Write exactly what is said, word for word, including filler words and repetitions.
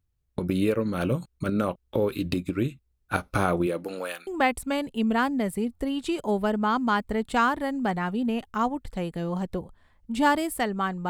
Obiero malo manok o idigri apawi abungwen. Batsman Imran Nazeer ત્રીજી ઓવરમાં માત્ર ચાર રન બનાવીને આઉટ થઈ ગયો હતો, જ્યારે સલમાન